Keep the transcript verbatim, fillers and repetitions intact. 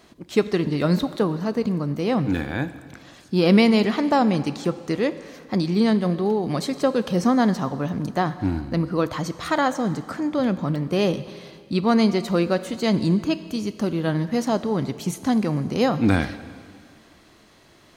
기업들을 이제 연속적으로 사들인 건데요. 네. 이 엠 앤 에이를 한 다음에 이제 기업들을 한 일, 이 년 정도 뭐 실적을 개선하는 작업을 합니다. 음. 그다음에 그걸 다시 팔아서 이제 큰 돈을 버는데 이번에 이제 저희가 취재한 인텍 디지털이라는 회사도 이제 비슷한 경우인데요. 네.